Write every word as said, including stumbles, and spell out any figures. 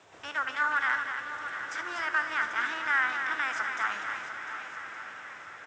นี่โดมิโน่นะฉันมีอะไรบางอย่างจะให้นายถ้านายสนใจ